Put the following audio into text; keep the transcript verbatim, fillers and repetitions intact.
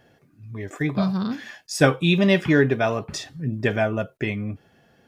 We have free will. Mm-hmm. So even if you're developed, developing